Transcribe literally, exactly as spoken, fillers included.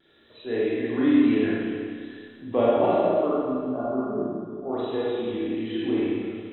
say, you can read the interview. But once that person uh, reviews it before six, you, you should leave.